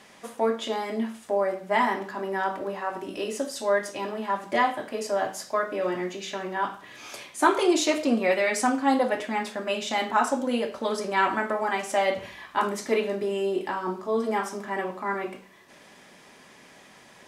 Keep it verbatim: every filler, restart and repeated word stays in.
Fortune for them coming up, we have the Ace of Swords and we have Death. Okay, so that's Scorpio energy showing up. Something is shifting here. There is some kind of a transformation, possibly a closing out. Remember when I said um, this could even be um, closing out some kind of a karmic